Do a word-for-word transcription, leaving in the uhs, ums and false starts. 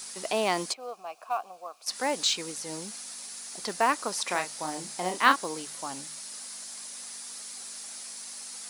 With Anne, two of my cotton warp spreads, she resumed, a tobacco stripe one and an apple leaf one.